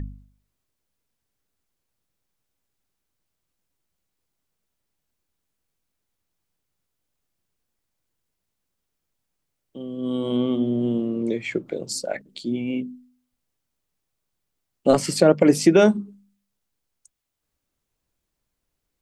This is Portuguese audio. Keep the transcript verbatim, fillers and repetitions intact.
Hum, deixa eu pensar aqui. Nossa Senhora Aparecida?